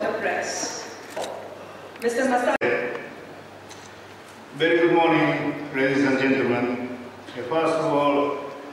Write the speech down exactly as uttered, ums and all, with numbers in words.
The press. Mister Masari. Very good morning, ladies and gentlemen. First of all,